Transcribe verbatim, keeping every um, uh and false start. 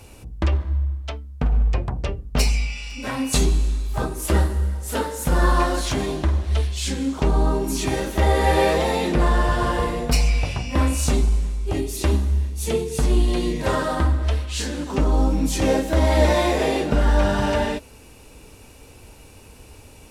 南极风瑟瑟瑟吹，是孔雀飞来。南极雨淅淅淅的，是孔雀飞来。